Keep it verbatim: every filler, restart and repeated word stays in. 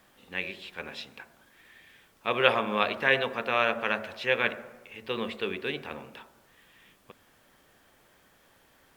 嘆き悲しんだ。アブラハムは遺体の傍らから立ち上がり、ヘトの人々に頼んだ。